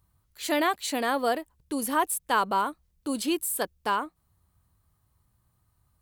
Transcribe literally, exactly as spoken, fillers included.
क्षणाक्षणावर तुझाच ताबा, तुझीच सत्ता.